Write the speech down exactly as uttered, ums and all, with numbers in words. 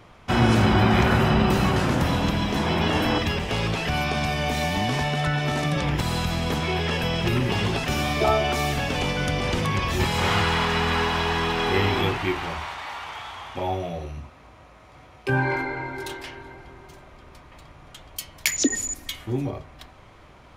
People. Boom. Fuma.